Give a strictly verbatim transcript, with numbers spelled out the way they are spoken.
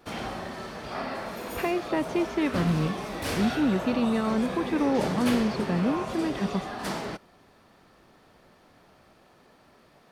팔사칠칠 번님, 이십육 일이면 호주로 어학연수 가는 스물다섯 살.